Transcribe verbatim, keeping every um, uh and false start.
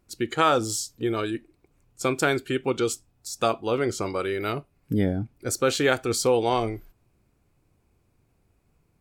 it's because, you know, you sometimes people just stop loving somebody, you know? Yeah. Especially after so long.